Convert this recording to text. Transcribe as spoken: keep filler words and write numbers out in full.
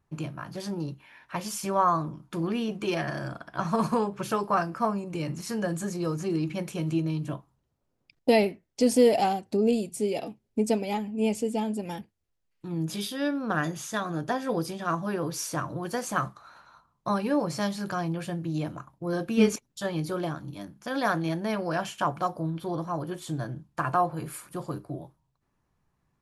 一点吧，就是你还是希望独立一点，然后不受管控一点，就是能自己有自己的一片天地那一种。对，就是呃，独立与自由。你怎么样？你也是这样子吗？嗯，其实蛮像的，但是我经常会有想，我在想，嗯，因为我现在是刚研究生毕业嘛，我的毕业嗯，签证也就两年，在这两年内，我要是找不到工作的话，我就只能打道回府，就回国。